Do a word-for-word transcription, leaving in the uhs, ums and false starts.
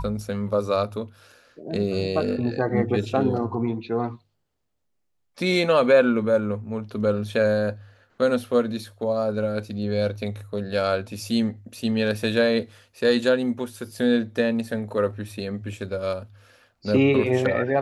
abbastanza invasato Eh, infatti mi e sa che mi quest'anno piace. comincio, eh. Sì, no, è bello, bello, molto bello. Cioè, poi è uno sport di squadra, ti diverti anche con gli altri. Sì, simile, se già hai, se hai già l'impostazione del tennis è ancora più semplice da, da Sì, in approcciare. realtà